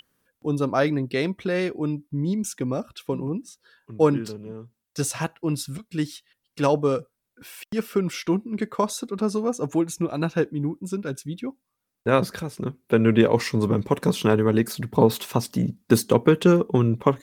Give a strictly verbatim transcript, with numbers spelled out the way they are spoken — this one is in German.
unserem eigenen Gameplay und Memes gemacht von uns. Und, und Bildern, ja. Das hat uns wirklich, ich glaube, vier, fünf Stunden gekostet oder sowas, obwohl es nur anderthalb Minuten sind als Video. Ja, ist krass, ne? Wenn du dir auch schon so beim Podcast schneiden überlegst, du brauchst fast die, das Doppelte und Pod-